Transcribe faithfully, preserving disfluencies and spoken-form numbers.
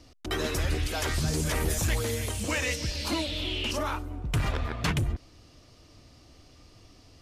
Sick with it, group drop.